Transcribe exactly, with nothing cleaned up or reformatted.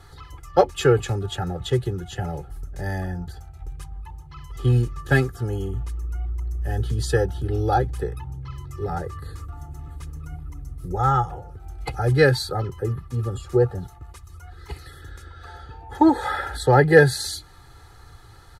Upchurch on the channel, checking the channel, and he thanked me and he said he liked it. Like, wow. I guess I'm even sweating. Whew. So I guess